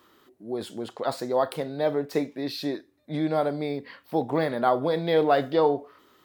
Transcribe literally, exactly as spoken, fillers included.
was was I said, yo, I can never take this shit, you know what I mean, for granted. I went in there like, yo,